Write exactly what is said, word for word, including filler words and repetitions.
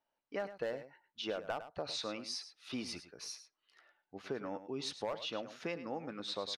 e até de adaptações físicas. O, fenô- o esporte é um fenômeno sociocultural